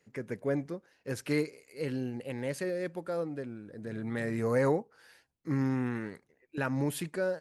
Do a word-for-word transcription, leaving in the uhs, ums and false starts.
que te cuento es que el- en esa época donde el, del medioevo, mm, la música